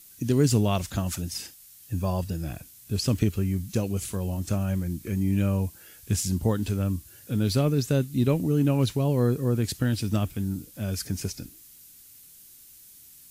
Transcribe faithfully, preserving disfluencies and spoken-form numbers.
there is a lot of confidence involved in that. There's some people you've dealt with for a long time and, and you know this is important to them. And there's others that you don't really know as well, or, or the experience has not been as consistent.